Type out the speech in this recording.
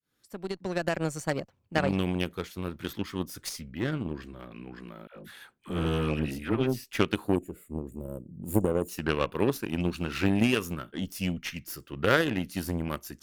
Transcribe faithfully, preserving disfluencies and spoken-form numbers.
Что будет благодарна за совет. Давай. Ну, мне кажется, надо прислушиваться к себе, нужно, нужно э, анализировать, что ты хочешь, нужно задавать себе вопросы, и нужно железно идти учиться туда или идти заниматься